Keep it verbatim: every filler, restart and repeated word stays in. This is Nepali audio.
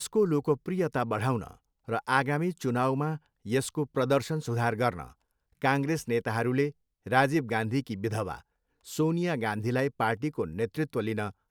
यसको लोकप्रियता बढाउन र आगामी चुनाउमा यसको प्रदर्शन सुधार गर्न काङ्ग्रेस नेताहरूले राजीव गान्धीकी विधवा सोनिया गान्धीलाई पार्टीको नेतृत्व लिन